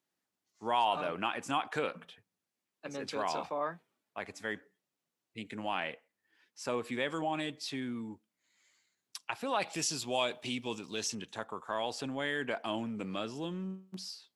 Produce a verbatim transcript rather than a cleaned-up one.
Raw um, though, not it's not cooked. I'm it's, into it's raw. It so far. Like it's very pink and white. So if you've ever wanted to, I feel like this is what people that listen to Tucker Carlson wear to own the Muslims.